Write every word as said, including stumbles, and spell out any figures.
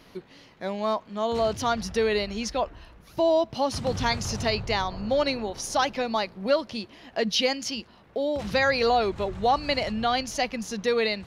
And, well, not a lot of time to do it in. He's got four possible tanks to take down. Morning Wolf, Psycho Mike, Wilkie, Agenti, all very low, but one minute and nine seconds to do it in.